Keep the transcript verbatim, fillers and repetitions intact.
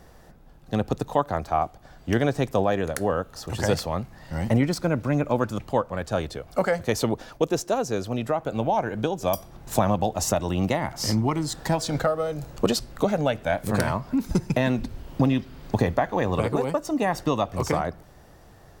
I'm going to put the cork on top. You're going to take the lighter that works, which okay. is this one, right. and you're just going to bring it over to the port when I tell you to. Okay. Okay, so what this does is when you drop it in the water, it builds up flammable acetylene gas. And what is calcium carbide? Well, just go ahead and light that for okay. now. And when you, okay, back away a little back bit. Let, let some gas build up inside. Okay.